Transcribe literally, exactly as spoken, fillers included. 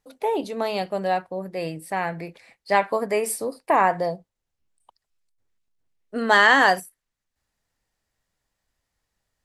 Surtei de manhã quando eu acordei, sabe? Já acordei surtada. Mas